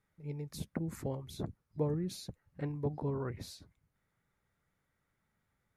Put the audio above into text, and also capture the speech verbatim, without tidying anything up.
In its two forms, Boris and Bogoris.